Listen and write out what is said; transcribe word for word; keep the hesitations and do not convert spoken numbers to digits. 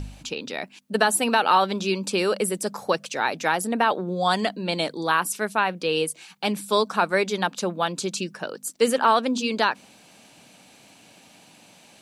changer. The best thing about Olive and June too is it's a quick dry. Dries in about one minute, lasts for five days, and full coverage in up to one to two coats. Visit olive and june dot com.